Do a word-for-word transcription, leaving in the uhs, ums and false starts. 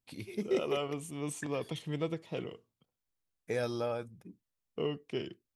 لا لا، بس بس لا، تخميناتك حلوة. يلا ودي. اوكي.